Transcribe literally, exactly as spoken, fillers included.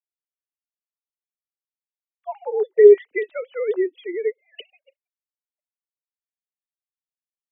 Бешке жашоо жетиши керек.